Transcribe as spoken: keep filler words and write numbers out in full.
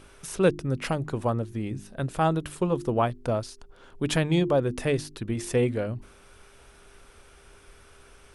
slit in the trunk of one of these and found it full of the white dust, which I knew by the taste to be sago.